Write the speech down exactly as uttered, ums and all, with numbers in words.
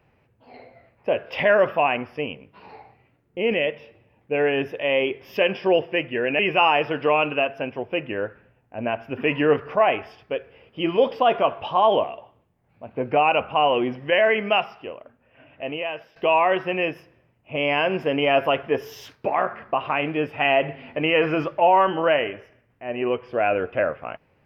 It's a terrifying scene. In it, there is a central figure, and Eddie's eyes are drawn to that central figure, and that's the figure of Christ. But he looks like Apollo, like the god Apollo. He's very muscular, and he has scars in his hands, and he has like this spark behind his head, and he has his arm raised, and he looks rather terrifying.